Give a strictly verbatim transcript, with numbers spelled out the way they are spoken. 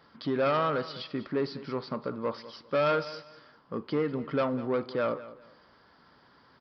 qui est là. Là, si je fais play, c'est toujours sympa de voir ce qui se passe. Ok, donc là, on voit qu'il y a